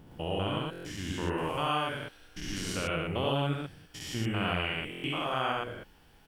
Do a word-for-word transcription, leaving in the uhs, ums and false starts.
one zero five two seven one two nine eight five.